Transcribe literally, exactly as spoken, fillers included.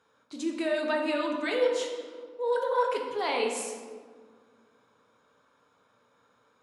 Did you go by the old bridge or the marketplace?